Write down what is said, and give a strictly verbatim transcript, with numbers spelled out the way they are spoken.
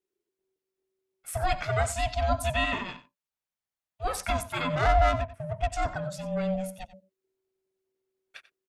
すごい悲しい気持ちで、もしかしたらなーなーって続けちゃうかもしれないんですけど、